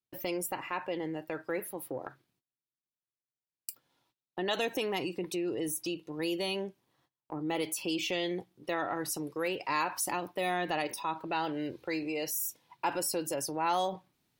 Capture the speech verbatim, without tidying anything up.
the things that happen and that they're grateful for. Another thing that you can do is deep breathing or meditation. There are some great apps out there that I talk about in previous episodes as well.